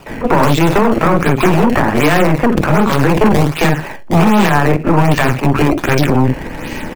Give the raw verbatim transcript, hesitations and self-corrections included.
A proposito, proprio qui in Italia è accaduta una cosa che rischia di minare l'umanità fin qui raggiunta.